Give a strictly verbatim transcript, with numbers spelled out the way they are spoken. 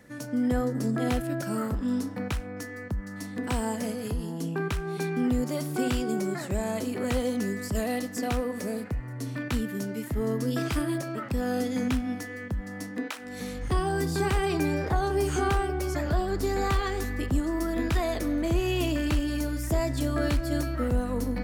No one ever come. I knew the feeling was right when you said it's over, even before we had begun. I was trying to love you hard, cause I loved you life, but you wouldn't let me. You said you were too broke.